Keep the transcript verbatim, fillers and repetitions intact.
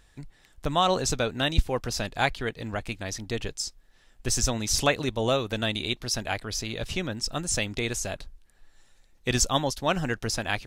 the model is about ninety-four percent accurate in recognizing digits. This is only slightly below the ninety-eight percent accuracy of humans on the same dataset. It is almost one hundred percent accurate